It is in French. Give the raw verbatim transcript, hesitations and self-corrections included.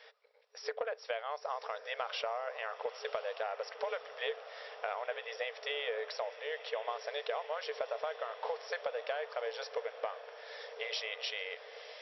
C'est quoi la différence entre un démarcheur et un courtier hypothécaire? Parce que pour le public, euh, on avait des invités euh, qui sont venus, qui ont mentionné que oh, moi, j'ai fait affaire avec un courtier hypothécaire qui travaille juste pour une banque. Et j'ai... j'ai